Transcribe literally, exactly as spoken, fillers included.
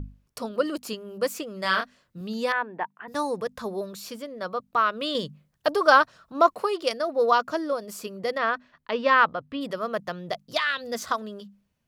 ꯊꯣꯡꯕ ꯂꯨꯆꯤꯡꯕꯁꯤꯡꯅ ꯃꯤꯌꯥꯝꯗ ꯑꯅꯧꯕ ꯊꯧꯑꯣꯡ ꯁꯤꯖꯤꯟꯅꯕ ꯄꯥꯝꯃꯤ ꯑꯗꯨꯒ ꯃꯈꯣꯏꯒꯤ ꯑꯅꯧꯕ ꯋꯥꯈꯜꯂꯣꯟꯁꯤꯡꯗꯅ ꯑꯌꯥꯕ ꯄꯤꯗꯕ ꯃꯇꯝꯗ ꯌꯥꯝꯅ ꯁꯥꯎꯅꯤꯡꯢ꯫